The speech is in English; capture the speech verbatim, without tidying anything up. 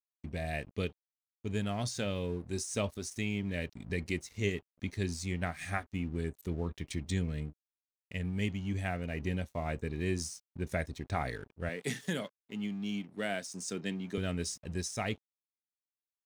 bad. But but then also this self-esteem that that gets hit because you're not happy with the work that you're doing, and maybe you haven't identified that it is the fact that you're tired, right? You know, and you need rest, and so then you go down this this cycle